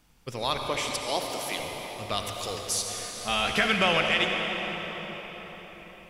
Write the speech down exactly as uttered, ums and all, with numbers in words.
with a lot of questions off the field about the Colts. Uh, Kevin Bowen, Eddie.